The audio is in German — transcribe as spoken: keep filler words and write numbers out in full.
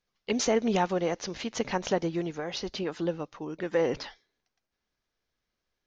Im selben Jahr wurde er zum Vizekanzler der University of Liverpool gewählt.